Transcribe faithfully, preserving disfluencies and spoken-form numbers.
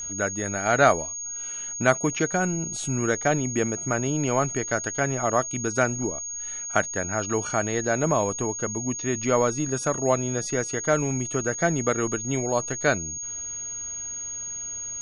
دادێنە ئاراوە. ناکۆچیەکان سنوورەکانی بێمەتمانەی نێوان پێکاتەکانی عێراقی بەزاندووە. هەرتەنهاش لەو خانەیەدا نەماوەتەوە کە بگوترێت جیاوازی لەسەر ڕوانینە سیاسیەکان و میتۆدەکانی بەڕێوەبردنی وڵاتەکان.